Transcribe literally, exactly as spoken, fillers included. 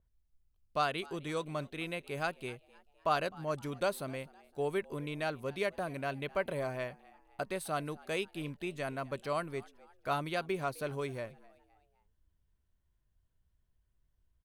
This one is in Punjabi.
ਭਾਰੀ ਉਦਯੋਗ ਮੰਤਰੀ ਨੇ ਕਿਹਾ ਕਿ ਭਾਰਤ ਮੌਜੂਦਾ ਸਮੇਂ ਕੋਵਿਡ ਉੱਨੀ ਨਾਲ ਵਧੀਆ ਢੰਗ ਨਾਲ ਨਿਪਟ ਰਿਹਾ ਹੈ ਅਤੇ ਸਾਨੂੰ ਕਈ ਕੀਮਤੀ ਜਾਨਾਂ ਬਚਾਉਣ ਵਿੱਚ ਕਾਮਯਾਬੀ ਹਾਸਲ ਹੋਈ ਹੈ।